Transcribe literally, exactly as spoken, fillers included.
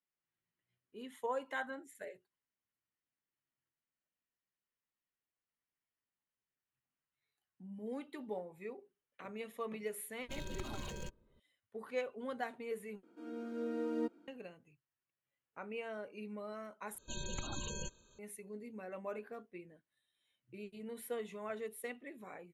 E foi, está dando certo. Muito bom, viu? A minha família sempre vai. Porque uma das minhas irmãs é grande. A minha irmã, a minha segunda irmã, ela mora em Campina. E no São João a gente sempre vai.